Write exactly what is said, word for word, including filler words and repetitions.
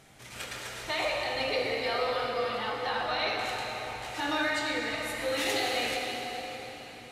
Okay, and then get your yellow one going out that way. Come over to your next balloon and make